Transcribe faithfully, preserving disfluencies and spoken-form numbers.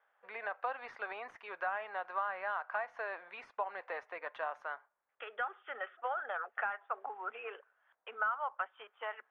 Bili na prvi slovenski oddaji na dva ja. Kaj se vi spomnite iz tega časa? Kaj dosti se ne spomnim, kaj so govorili. Imamo pa sicer